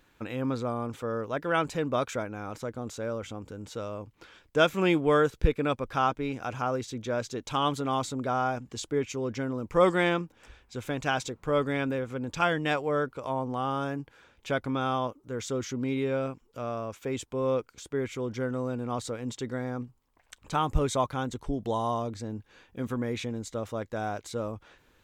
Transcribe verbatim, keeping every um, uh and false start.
on Amazon for like around ten bucks right now. It's like on sale or something. So definitely worth picking up a copy. I'd highly suggest it. Tom's an awesome guy. The Spiritual Adrenaline Program is a fantastic program. They have an entire network online. Check them out. Their social media, uh, Facebook, Spiritual Adrenaline, and also Instagram. Tom posts all kinds of cool blogs and information and stuff like that. So